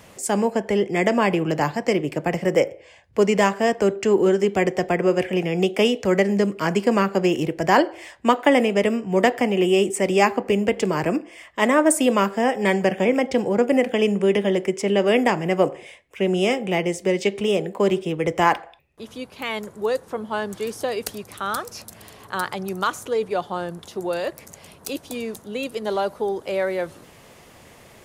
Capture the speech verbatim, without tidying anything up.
சமூகத்தில் நடமாடியுள்ளதாக தெரிவிக்கப்படுகிறது. புதிதாக தொற்று உறுதிப்படுத்தப்படுபவர்களின் எண்ணிக்கை தொடர்ந்தும் அதிகமாகவே இருப்பதால் மக்கள் அனைவரும் முடக்க நிலையை சரியாக பின்பற்றுமாறும், அனாவசியமாக நண்பர்கள் மற்றும் உறவினர்களின் வீடுகளுக்கு செல்ல வேண்டாம் எனவும் பிரீமியர் கிளாடிஸ் பெர்ஜிக்லியன் கோரிக்கை விடுத்தார். If you can work from home, do so. If you can't, uh, and you must leave your home to work, if you live in the local area of